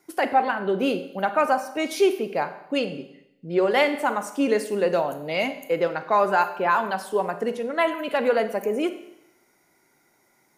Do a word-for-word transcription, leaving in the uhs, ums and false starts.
Stai parlando di una cosa specifica, quindi violenza maschile sulle donne, ed è una cosa che ha una sua matrice, non è l'unica violenza che esiste,